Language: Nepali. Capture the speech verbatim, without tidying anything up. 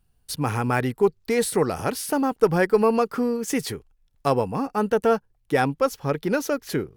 महामारीको तेस्रो लहर समाप्त भएकोमा म खुसी छु। अब म अन्ततः क्याम्पस फर्किन सक्छु।